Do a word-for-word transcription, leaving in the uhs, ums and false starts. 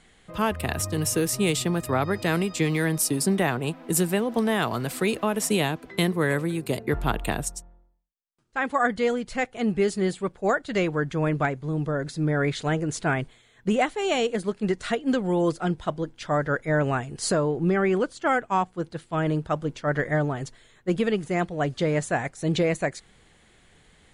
Podcast in association with Robert Downey Junior and Susan Downey is available now on the free Odyssey app and wherever you get your podcasts. Time for our daily tech and business report. Today we're joined by Bloomberg's Mary Schlangenstein. The F A A is looking to tighten the rules on public charter airlines. So, Mary, let's start off with defining public charter airlines. They give an example like J S X, and J S X